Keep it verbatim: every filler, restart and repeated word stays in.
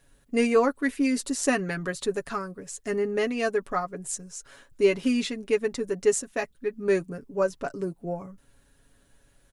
New York refused to send members to the Congress, and in many other provinces, the adhesion given to the disaffected movement was but lukewarm.